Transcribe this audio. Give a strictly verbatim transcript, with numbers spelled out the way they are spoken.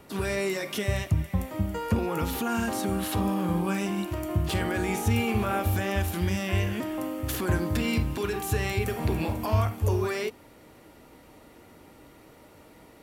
Way I can't, don't wanna fly too far away. Can't really see my fan from here. For them people that say to put my art away.